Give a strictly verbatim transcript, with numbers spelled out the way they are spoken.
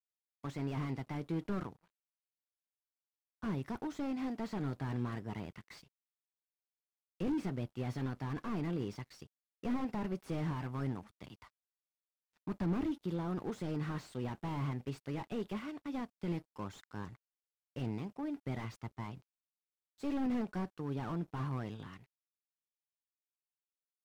Sen ja häntä täytyy torua. Aika usein häntä sanotaan Margaretaksi. Elisabettia sanotaan aina Liisaksi, ja hän tarvitsee harvoin nuhteita. Mutta Marikilla on usein hassuja päähänpistoja, eikä hän ajattele koskaan, ennen kuin perästäpäin. Silloin hän katuu ja on pahoillaan.